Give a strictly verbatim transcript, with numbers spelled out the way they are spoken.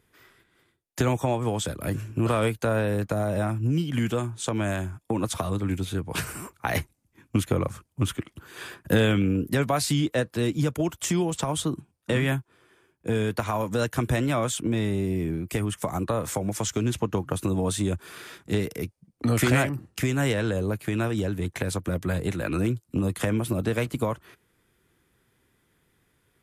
Det er, når man kommer op i vores alder, ikke? Nu er der jo ikke, der, der er ni lytter, som er under tredive, der lytter til. Nej, nu skal jeg holde op. Undskyld. Øhm, jeg vil bare sige, at øh, I har brugt tyve års tavshed, Avia. Øh, der har jo været kampagner også med, kan jeg huske, for andre former for skønhedsprodukter og sådan noget, hvor jeg siger, øh, kvinder, kvinder i alle aldre, kvinder i alle vægtklasser, bla bla, et eller andet, ikke? Noget creme og sådan noget, det er rigtig godt.